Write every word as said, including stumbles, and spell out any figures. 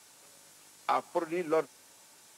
a fɔra ni lord